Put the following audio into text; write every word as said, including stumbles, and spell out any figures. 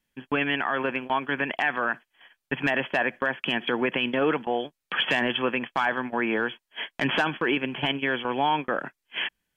women are living longer than ever with metastatic breast cancer, with a notable percentage living five or more years, and some for even ten years or longer.